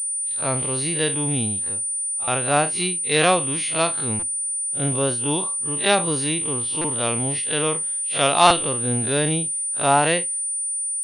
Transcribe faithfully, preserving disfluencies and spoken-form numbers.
într-o zi de duminică. Argații erau duși la câmp. În văzduh plutea vâzâitul surd al muștelor și al altor gângănii care,